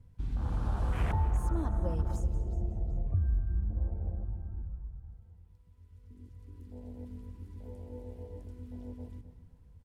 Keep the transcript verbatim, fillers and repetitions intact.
Smart Waves.